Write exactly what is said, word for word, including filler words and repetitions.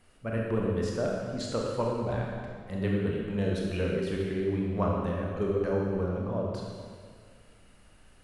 But at Buena Vista, he stopped falling back, and everybody knows the glorious victory we won there over overwhelming odds.